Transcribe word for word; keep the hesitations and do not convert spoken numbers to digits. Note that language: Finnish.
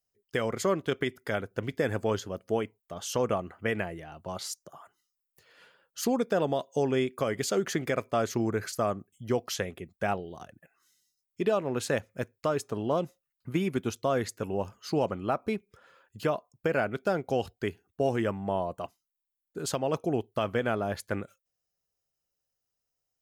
teorisoinut jo pitkään, että miten he voisivat voittaa sodan Venäjää vastaan. Suunnitelma oli kaikessa yksinkertaisuudessaan jokseenkin tällainen. Ideana oli se, että taistellaan viivytystaistelua Suomen läpi ja peräännytään kohti Pohjanmaata, samalla kuluttaen venäläisten